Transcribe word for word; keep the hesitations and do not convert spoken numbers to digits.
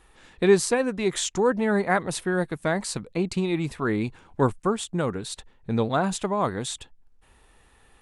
It is said that the extraordinary atmospheric effects of eighteen eighty-three were first noticed in the last of August